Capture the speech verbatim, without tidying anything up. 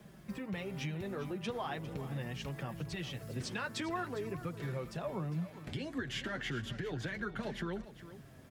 through May, June, and early July before the national competition. But it's not too early to book your hotel room. Gingrich Structures builds agricultural